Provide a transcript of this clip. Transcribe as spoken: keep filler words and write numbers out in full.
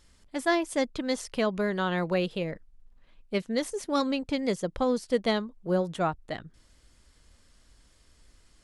As I said to Miss Kilburn on our way here, if Missus Wilmington is opposed to them, we'll drop them.